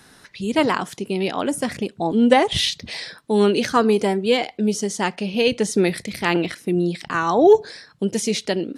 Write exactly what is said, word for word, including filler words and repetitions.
Bei ihr läuft irgendwie alles ein bisschen anders. Und ich habe mir dann wie müssen sagen, hey, das möchte ich eigentlich für mich auch. Und das ist dann